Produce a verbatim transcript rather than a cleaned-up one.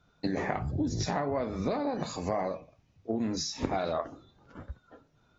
Lḥeqq ur tettɛawadeḍ ara lexbar ur nṣeḥḥa ara.